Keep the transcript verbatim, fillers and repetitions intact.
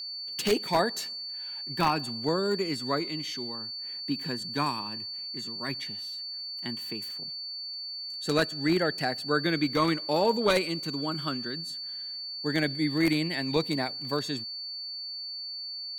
Take heart, God's word is right and sure, because God is righteous and faithful. So let's read our text. We're going to be going all the way into the one hundreds. We're going to be reading and looking at verses